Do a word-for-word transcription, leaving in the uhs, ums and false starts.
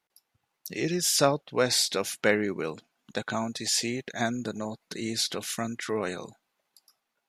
It is southwest of Perryville, the county seat, and northeast of Front Royal.